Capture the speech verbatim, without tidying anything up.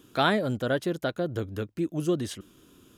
कांय अंतराचेर ताका धगधगपी उजो दिसलो.